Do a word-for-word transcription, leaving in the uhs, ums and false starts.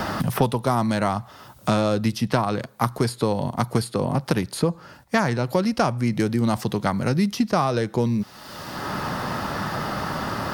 fotocamera uh, digitale a questo, a questo attrezzo e hai la qualità video di una fotocamera digitale con